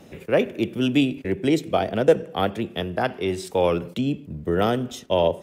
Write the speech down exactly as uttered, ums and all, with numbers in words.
right? It will be replaced by another artery, and that is called deep branch of